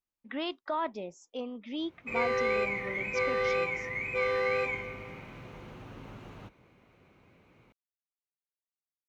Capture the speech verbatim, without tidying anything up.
Great Goddess in Greek multilingual inscriptions.